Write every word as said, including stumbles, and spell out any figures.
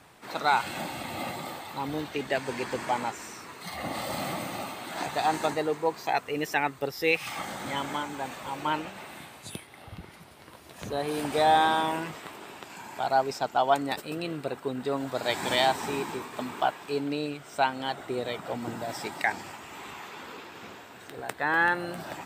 cerah namun tidak begitu panas. Keadaan Pantai Lubuk saat ini sangat bersih, nyaman dan aman, sehingga para wisatawan yang ingin berkunjung berekreasi di tempat ini sangat direkomendasikan. Silakan